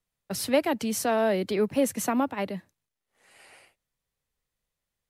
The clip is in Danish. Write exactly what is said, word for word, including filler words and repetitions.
Og svækker de så det europæiske samarbejde?